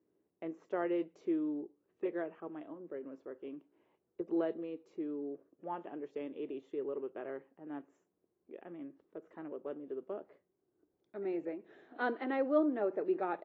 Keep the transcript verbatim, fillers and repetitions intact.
and started to figure out how my own brain was working, it led me to want to understand A D H D a little bit better. And that's, I mean, that's kind of what led me to the book. Amazing. Um, and I will note that we got